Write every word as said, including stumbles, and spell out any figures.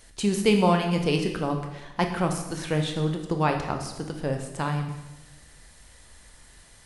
Tuesday morning at eight o'clock, I crossed the threshold of the White House for the first time.